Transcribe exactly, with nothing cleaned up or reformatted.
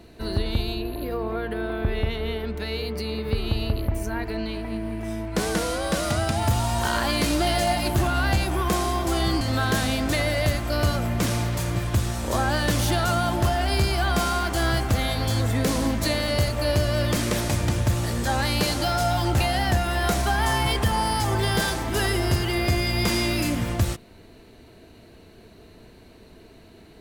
Ordering pay T V, it's agony. I may cry, ruin my makeup, wash away all the things you've taken, and I don't care if I don't look pretty.